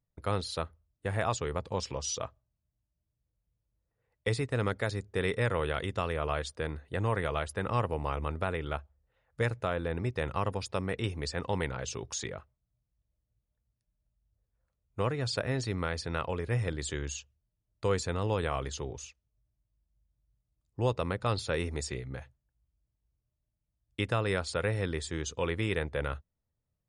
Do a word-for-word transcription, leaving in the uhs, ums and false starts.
kanssa ja he asuivat Oslossa. Esitelmä käsitteli eroja italialaisten ja norjalaisten arvomaailman välillä, vertaillen miten arvostamme ihmisen ominaisuuksia. Norjassa ensimmäisenä oli rehellisyys, toisena lojaalisuus. Luotamme kanssa ihmisiimme. Italiassa rehellisyys oli viidentenä,